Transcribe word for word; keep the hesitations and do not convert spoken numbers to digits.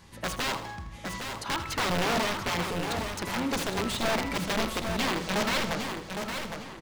Talk to a neural class agent to find a solution that could benefit you and